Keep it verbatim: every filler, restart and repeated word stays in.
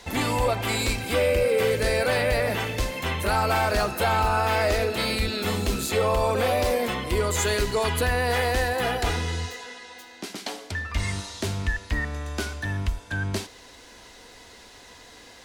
Più a chi chiedere tra la realtà e l'illusione, io scelgo te.